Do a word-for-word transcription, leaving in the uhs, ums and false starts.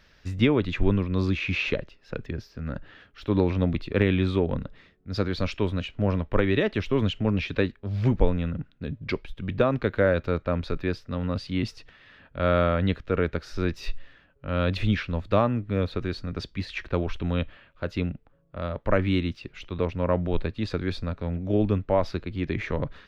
сделать и чего нужно защищать, соответственно, что должно быть реализовано. Соответственно, что значит можно проверять и что значит можно считать выполненным. Jobs to be done какая-то, там, соответственно, у нас есть э, некоторые, так сказать, э, definition of done, соответственно, это списочек того, что мы хотим э, проверить, что должно работать, и, соответственно, golden passes, какие-то еще